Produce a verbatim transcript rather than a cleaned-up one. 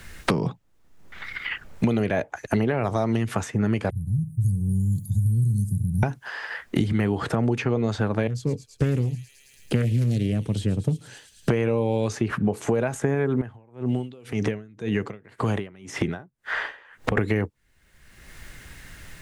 todo. Bueno, mira, a mí la verdad me fascina mi carrera. Yo adoro mi carrera y me gusta mucho conocer de eso, pero, ¿qué es ingeniería, por cierto? Pero si fu- fuera a ser el mejor del mundo, definitivamente yo creo que escogería medicina, porque